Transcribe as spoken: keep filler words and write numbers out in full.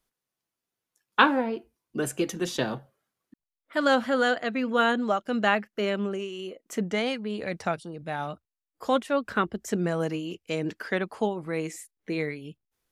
All right, let's get to the show. Hello, hello, everyone. Welcome back, family. Today we are talking about cultural compatibility and critical race theory.